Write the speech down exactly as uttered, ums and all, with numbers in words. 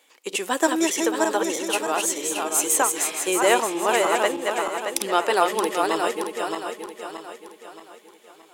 Et tu vas dormir, tu vas dormir, tu vois, c'est, c'est ça. Et d'ailleurs, moi, il me rappelle un jour, on était en live,